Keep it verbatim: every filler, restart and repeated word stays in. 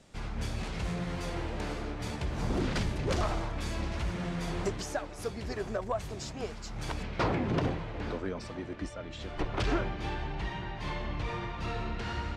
Wypisałeś sobie wyrok na własną śmierć. To wy ją sobie wypisaliście.